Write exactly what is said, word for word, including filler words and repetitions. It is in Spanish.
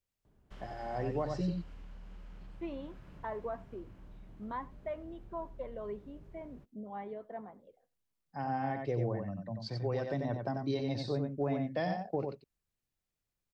Algo así. Sí, algo así. Más técnico que lo dijiste, no hay otra manera. Ah, qué bueno. Entonces voy a tener también eso en cuenta porque